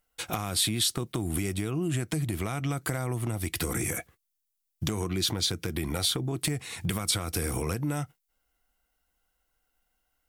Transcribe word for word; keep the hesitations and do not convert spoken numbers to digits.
a s jistotou věděl, že tehdy vládla královna Viktorie. Dohodli jsme se tedy na sobotě dvacátého ledna